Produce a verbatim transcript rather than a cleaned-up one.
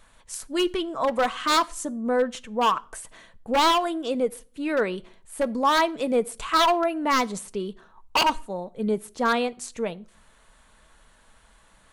sweeping over half-submerged rocks, growling in its fury, sublime in its towering majesty, awful in its giant strength.